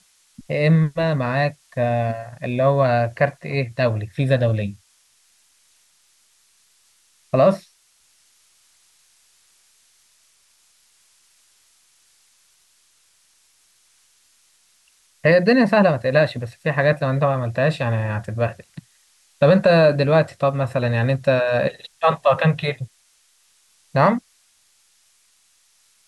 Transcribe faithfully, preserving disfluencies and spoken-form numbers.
يا إما معاك آه، اللي هو كارت إيه دولي، فيزا دولية. خلاص. هي الدنيا سهلة ما تقلقش، بس في حاجات لو أنت ما عملتهاش يعني هتتبهدل. طب أنت دلوقتي، طب مثلا يعني أنت الشنطة كام كيلو؟ نعم.